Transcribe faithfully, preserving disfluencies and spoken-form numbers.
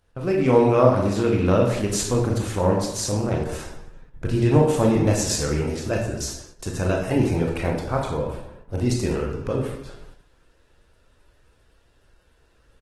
Lady Ongar and his early love he had spoken to Florence at some length, but he did not find it necessary in his letters to tell her anything of Count Pateroff and his dinner at the Beaufort.